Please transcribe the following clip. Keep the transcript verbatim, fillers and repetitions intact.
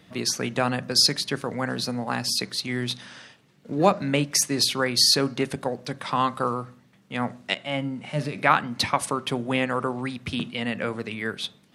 Obviously done it, but six different winners in the last six years. What makes this race so difficult to conquer, you know, and has it gotten tougher to win or to repeat in it over the years?